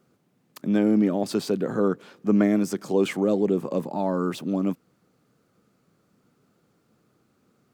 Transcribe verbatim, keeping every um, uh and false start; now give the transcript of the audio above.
And Naomi also said to her, the man is a close relative of ours, one of